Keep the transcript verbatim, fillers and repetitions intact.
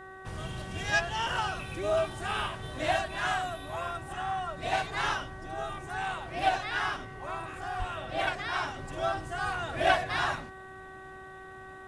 Việt Nam Trường Sa, Việt Nam Hoàng Sa, Việt Nam Trường Sa, Việt Nam Hoàng Sa, Việt Nam Trường Sa, Việt Nam.